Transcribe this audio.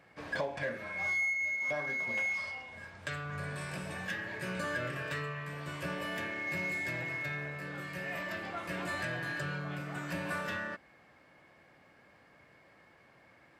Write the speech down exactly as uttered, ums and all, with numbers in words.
called Paradise by Rick Queen.